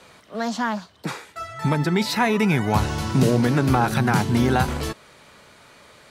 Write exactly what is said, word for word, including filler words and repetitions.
ไม่ใช่มันจะไม่ใช่ได้ไงวะโมเมนต์มันมาขนาดนี้ละ